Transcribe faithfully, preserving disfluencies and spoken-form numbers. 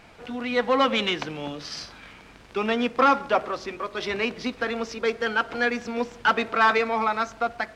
Tur je volovinismus. To není pravda, prosím, protože nejdřív tady musí být ten napnelismus, aby právě mohla nastat tak